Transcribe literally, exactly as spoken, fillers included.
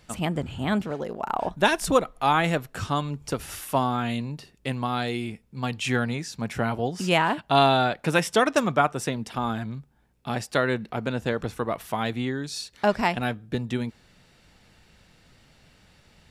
hand in hand really well. That's what I have come to find in my my journeys, my travels. Yeah. Because uh, I started them about the same time. I started, I've been a therapist for about five years. Okay. And I've been doing